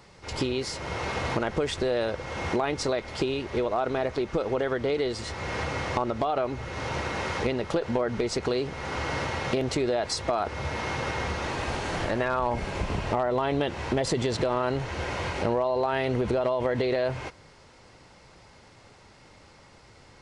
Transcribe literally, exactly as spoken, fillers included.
Keys. When I push the line select key, it will automatically put whatever data is on the bottom in the clipboard basically into that spot. And now our alignment message is gone and we're all aligned. We've got all of our data.